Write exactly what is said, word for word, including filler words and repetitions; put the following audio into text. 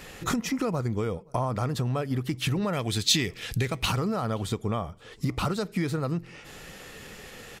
큰 충격을 받은 거예요. 아, 나는 정말 이렇게 기록만 하고 있었지 내가 발언을 안 하고 있었구나. 이 바로잡기 위해서 나는